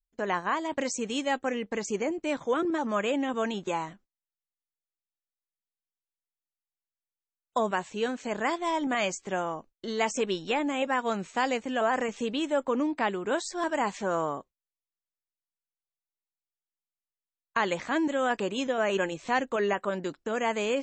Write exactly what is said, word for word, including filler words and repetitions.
La gala presidida por el presidente Juanma Moreno Bonilla. Ovación cerrada al maestro. La sevillana Eva González lo ha recibido con un caluroso abrazo. Alejandro ha querido ironizar con la conductora de